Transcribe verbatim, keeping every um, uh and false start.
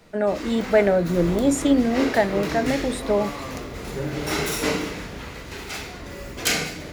No, y bueno, el violín sí, nunca, nunca me gustó.